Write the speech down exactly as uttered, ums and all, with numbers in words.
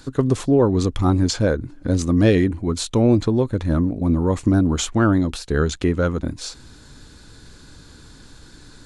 The look of the floor was upon his head, as the maid, who had stolen to look at him when the rough men were swearing upstairs, gave evidence.